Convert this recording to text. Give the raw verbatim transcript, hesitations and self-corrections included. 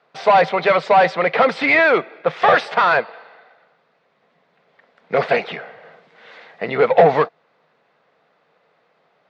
Slice, won't you have a slice? When it comes to you, the first time, no thank you. And you have over